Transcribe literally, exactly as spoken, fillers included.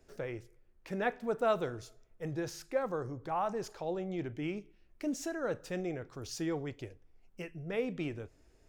faith, connect with others, and discover who God is calling you to be, consider attending a Cursillo weekend. It may be the